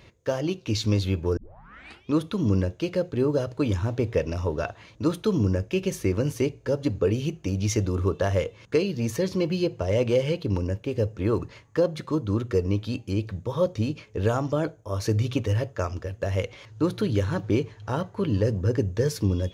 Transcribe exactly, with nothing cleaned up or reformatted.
काली किशमिश भी बोलते हैं। दोस्तों मुनक्के का प्रयोग आपको यहाँ पे करना होगा। दोस्तों मुनक्के के सेवन से कब्ज बड़ी ही तेजी से दूर होता है। कई रिसर्च में भी ये पाया गया है कि मुनक्के का प्रयोग कब्ज को दूर करने की एक बहुत ही रामबाण औषधि की तरह काम करता है। दोस्तों यहाँ पे आपको लगभग दस मुनक्के